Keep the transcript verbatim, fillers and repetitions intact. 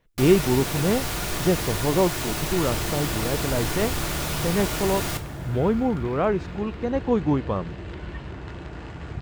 এই বৰষুণে যে চহৰৰ প্ৰতিটো ৰাস্তাই বুৰাই পেলাইছে, তেনেস্থলত মই মোৰ ল'ৰাৰ স্কুল কেনেকৈ গৈ পাম?